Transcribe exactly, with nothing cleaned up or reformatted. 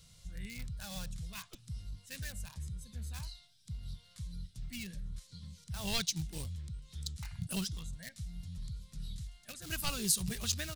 Isso aí tá ótimo. Vá. Sem pensar. Se você pensar, pira. Tá ótimo, pô. É gostoso, né? Eu sempre falo isso. Os